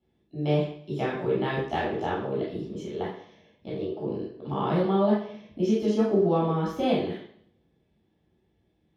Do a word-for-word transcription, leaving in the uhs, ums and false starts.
me ikään kuin näyttäydytään muille ihmisille ja niin kuin maailmalle, niin sitten jos joku huomaa sen,